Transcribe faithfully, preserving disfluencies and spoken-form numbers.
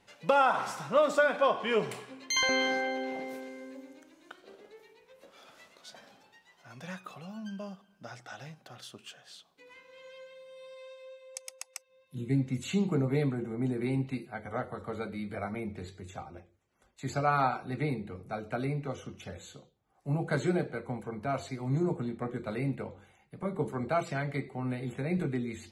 Basta, non se ne può più. Cos'è? Andrea Colombo, dal talento al successo. Il venticinque novembre duemilaventi accadrà qualcosa di veramente speciale. Ci sarà l'evento Dal talento al successo, un'occasione per confrontarsi ognuno con il proprio talento e poi confrontarsi anche con il talento degli